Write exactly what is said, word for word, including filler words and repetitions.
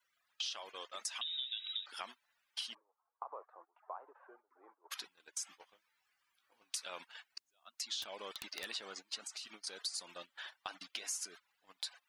Shoutout ans Gramm-Kino Aberton, ich beide Filme sehen durfte in der letzten Woche. Und ähm, dieser Anti-Shoutout geht ehrlicherweise nicht ans Kino selbst, sondern an die Gäste. Und